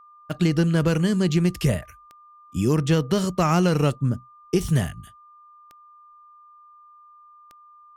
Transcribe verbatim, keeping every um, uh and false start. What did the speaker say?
ضمن برنامج مدكار. يرجى الضغط على الرقم اثنان